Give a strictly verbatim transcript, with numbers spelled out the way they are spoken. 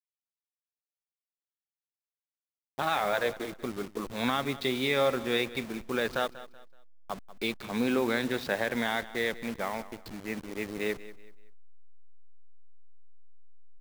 हाँ, अरे बिल्कुल बिल्कुल होना भी चाहिए। और जो है कि बिल्कुल ऐसा, अब एक हम ही लोग हैं जो शहर में आके अपनी गाँव की चीजें धीरे धीरे